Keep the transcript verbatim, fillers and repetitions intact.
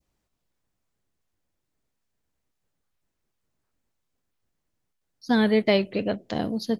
सारे टाइप के करता है वो, सच